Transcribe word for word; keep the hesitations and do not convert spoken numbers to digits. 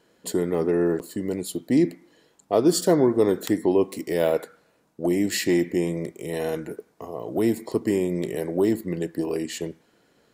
To another few minutes with Beep. Uh, this time we're going to take a look at wave shaping and uh, wave clipping and wave manipulation.